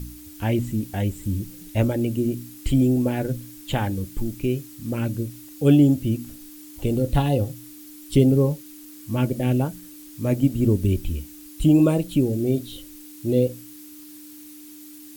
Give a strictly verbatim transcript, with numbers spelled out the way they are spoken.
I C I C ema nigi ting' mar chano tuke mag Olympic kendo tayo chenro mag dala magibiro betie. Ting' mar chiwo mich ne